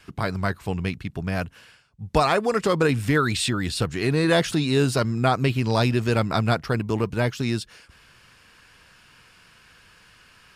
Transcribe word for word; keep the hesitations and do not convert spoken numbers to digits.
behind the microphone to make people mad. But I want to talk about a very serious subject, and it actually is. I'm not making light of it. I'm, I'm not trying to build up. It actually is.